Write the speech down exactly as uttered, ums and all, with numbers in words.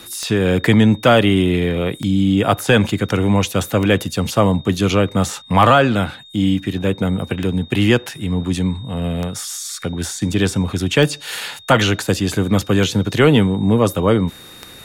комментарии и оценки, которые вы можете оставлять, и тем самым поддержать нас морально и передать нам определенный привет, и мы будем э, с, как бы с интересом их изучать. Также, кстати, если вы нас поддержите на Патреоне, мы вас добавим